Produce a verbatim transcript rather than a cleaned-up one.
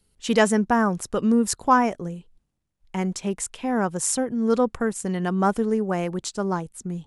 She doesn't bounce but moves quietly and takes care of a certain little person in a motherly way which delights me.